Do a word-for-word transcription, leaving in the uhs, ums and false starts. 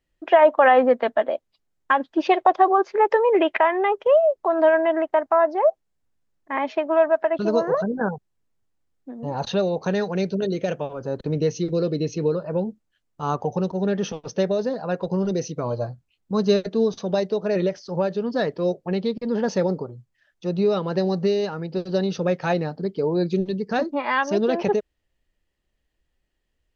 Try করাই যেতে পারে। আর কিসের কথা বলছিলে তুমি, লিকার নাকি? কোন ধরনের লিকার পাওয়া যায়? আহ সেগুলোর ব্যাপারে তো কি দেখো বললো? ওখানে না, হুম। হ্যাঁ, আসলে ওখানে অনেক ধরনের লিকার পাওয়া যায়, তুমি দেশি বলো বিদেশি বলো, এবং আহ, কখনো কখনো একটু সস্তায় পাওয়া যায়, আবার কখনো কখনো বেশি পাওয়া যায়। এবং যেহেতু সবাই তো ওখানে রিল্যাক্স হওয়ার জন্য যায়, তো অনেকেই কিন্তু সেটা সেবন করে। যদিও আমাদের মধ্যে আমি তো জানি সবাই খায় না, তবে কেউ একজন যদি খায় হ্যাঁ, আমি সেজন্য ওরা কিন্তু খেতে